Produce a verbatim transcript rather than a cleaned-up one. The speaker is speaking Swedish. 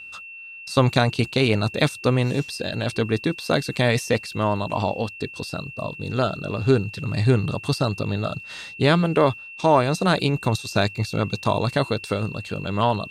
som kan kicka in att efter min uppsägning, efter jag blivit uppsagd så kan jag i sex månader ha åttio procent av min lön eller hund, till och med hundra procent av min lön. Ja, men då har jag en sån här inkomstförsäkring som jag betalar kanske tvåhundra kronor i månaden.